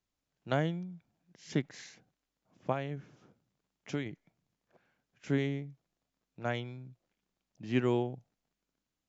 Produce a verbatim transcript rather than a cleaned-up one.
nine six five three three nine zero